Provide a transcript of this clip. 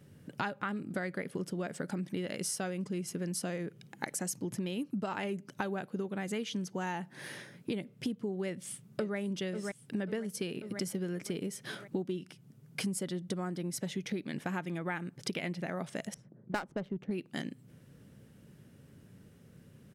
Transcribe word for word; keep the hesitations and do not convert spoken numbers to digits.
I, I'm very grateful to work for a company that is so inclusive and so accessible to me. But I, I work with organisations where, you know, people with a range of mobility disabilities will be considered demanding special treatment for having a ramp to get into their office. That special treatment